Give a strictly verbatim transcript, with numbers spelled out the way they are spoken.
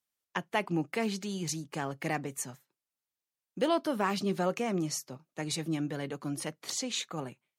A tak mu každý říkal Krabicov. Bylo to vážně velké město, takže v něm byly dokonce tři školy